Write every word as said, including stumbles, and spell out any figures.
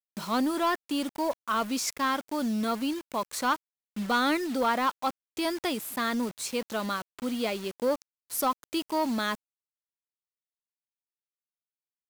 धनु र तीरको आविष्कारको नवीन पक्ष बाणद्वारा अत्यन्तै सानो क्षेत्रमा पुऱ्याइएको शक्तिको मात्रा